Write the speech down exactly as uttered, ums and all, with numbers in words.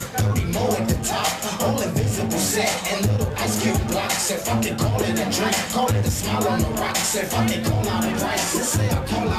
More at the top, all invisible set, and little ice cube blocks. If I could call it a drink, call it a smile on the rocks. If I could call out a price, let's say I call out